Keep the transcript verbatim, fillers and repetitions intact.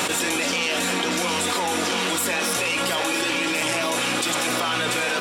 in the air, the world's cold. What's at stake? Are we living in hell just to find a better